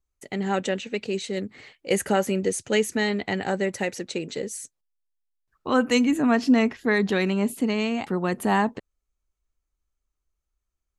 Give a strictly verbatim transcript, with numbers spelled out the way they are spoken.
and how gentrification is causing displacement and other types of changes. Well, thank you so much, Nick, for joining us today for WhatsApp.